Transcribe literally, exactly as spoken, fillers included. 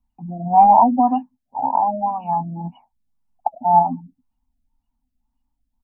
هو أول مرة. اه يعني آم،